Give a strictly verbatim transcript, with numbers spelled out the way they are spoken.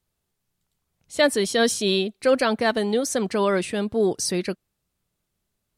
下则消息，州长 Gavin Newsom 周二宣布，随着